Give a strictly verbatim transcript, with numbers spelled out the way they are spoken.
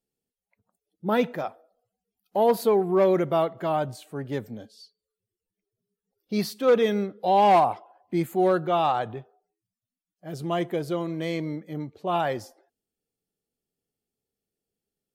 Micah also wrote about God's forgiveness. He stood in awe before God, as Micah's own name implies.